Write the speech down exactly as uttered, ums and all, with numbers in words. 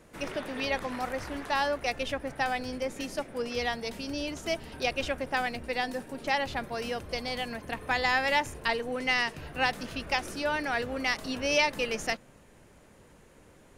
Que esto tuviera como resultado que aquellos que estaban indecisos pudieran definirse y aquellos que estaban esperando escuchar hayan podido obtener en nuestras palabras alguna ratificación o alguna idea que les haya